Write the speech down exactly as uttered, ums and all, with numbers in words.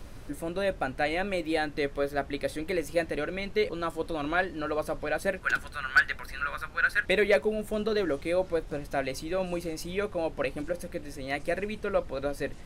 el fondo de pantalla mediante pues la aplicación que les dije anteriormente. Una foto normal no lo vas a poder hacer, con la foto normal de por sí no lo vas a poder hacer, pero ya con un fondo de bloqueo pues preestablecido muy sencillo, como por ejemplo este que te enseñé aquí arribito, lo podrás hacer.